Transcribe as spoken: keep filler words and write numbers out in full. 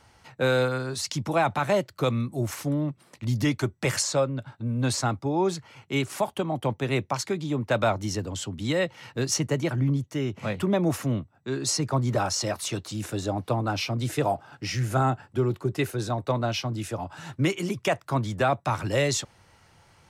Euh, ce qui pourrait apparaître comme, au fond, l'idée que personne ne s'impose, est fortement tempéré par ce que Guillaume Tabar disait dans son billet, euh, c'est-à-dire l'unité. Oui. Tout de même, au fond, euh, ces candidats, certes, Ciotti faisait entendre un chant différent, Juvin, de l'autre côté, faisait entendre un chant différent, mais les quatre candidats parlaient sur